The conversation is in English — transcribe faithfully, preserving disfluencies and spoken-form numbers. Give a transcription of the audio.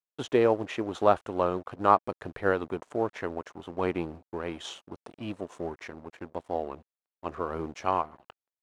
Missus Dale, when she was left alone, could not but compare the good fortune which was awaiting Grace with the evil fortune which had befallen on her own child.